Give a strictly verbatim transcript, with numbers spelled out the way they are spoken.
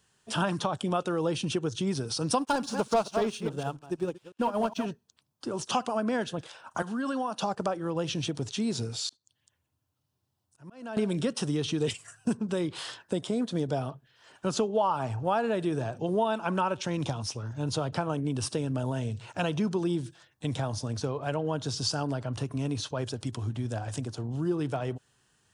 time talking about their relationship with Jesus. And sometimes to the frustration of them, they'd be like, no, I want you to, let's talk about my marriage. I'm like, I really want to talk about your relationship with Jesus. I might not even get to the issue they, they, they came to me about. And so why? Why did I do that? Well, one, I'm not a trained counselor. And so I kind of like need to stay in my lane. And I do believe in counseling. So I don't want just to sound like I'm taking any swipes at people who do that. I think it's a really valuable